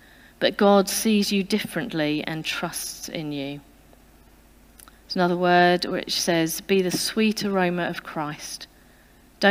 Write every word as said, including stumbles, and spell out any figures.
But God sees you differently and trusts in you. It's another word which says, be the sweet aroma of Christ.